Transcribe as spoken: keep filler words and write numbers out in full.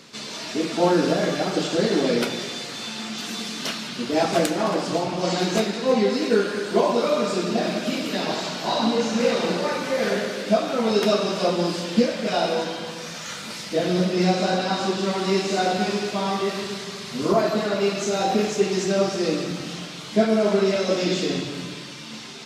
Big corner there, down the straightaway. The gap right now is one point nine seconds. Oh, your leader rolled it over, so Kevin King now on his tail right there, coming over the double doubles. Good battle. Kevin looking to the outside now, switching on the inside. Couldn't find it. Right there on the inside, couldn't stick his nose in. Coming over the elevation.